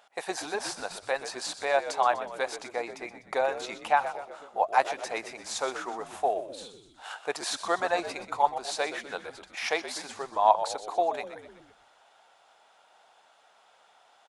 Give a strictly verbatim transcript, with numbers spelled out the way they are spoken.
If his listener spends his spare time investigating Guernsey cattle or agitating social reforms, the discriminating conversationalist shapes his remarks accordingly.